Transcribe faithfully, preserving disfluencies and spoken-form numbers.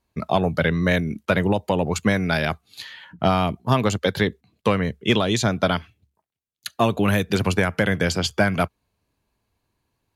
alun perin men, tai niin kuin loppujen lopuksi mennä. Ja äh, Hankosen Petri toimi illan isäntänä. Alkuun heitti semmoista ihan perinteistä stand-up